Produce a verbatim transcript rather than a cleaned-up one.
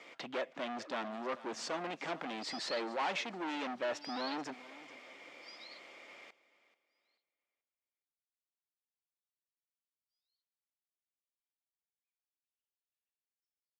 to get things done. You work with so many companies who say, why should we invest millions of